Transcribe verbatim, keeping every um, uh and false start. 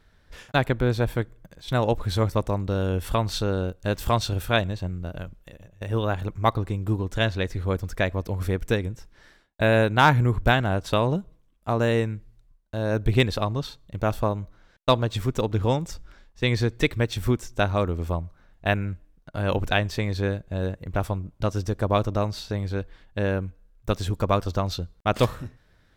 Nou, ik heb eens even snel opgezocht wat dan de Franse, het Franse refrein is. En uh, heel eigenlijk makkelijk in Google Translate gegooid om te kijken wat het ongeveer betekent. Uh, nagenoeg bijna hetzelfde. Alleen uh, het begin is anders. In plaats van stamp met je voeten op de grond, zingen ze tik met je voet, daar houden we van. En uh, op het eind zingen ze, uh, in plaats van dat is de kabouterdans, zingen ze uh, dat is hoe kabouters dansen. Maar toch